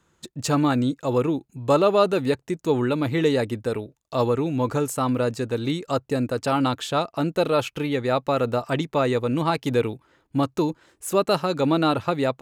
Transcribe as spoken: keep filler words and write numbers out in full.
ಝಮಾನಿ ಅವರು ಬಲವಾದ ವ್ಯಕ್ತಿತ್ವವುಳ್ಳ ಮಹಿಳೆಯಾಗಿದ್ದರು, ಅವರು ಮೊಘಲ್ ಸಾಮ್ರಾಜ್ಯದಲ್ಲಿ ಅತ್ಯಂತ ಚಾಣಾಕ್ಷ ಅಂತಾರಾಷ್ಟ್ರೀಯ ವ್ಯಾಪಾರದ ಅಡಿಪಾಯವನ್ನು ಹಾಕಿದರು ಮತ್ತು ಸ್ವತಃ ಗಮನಾರ್ಹ ವ್ಯಾಪಾರ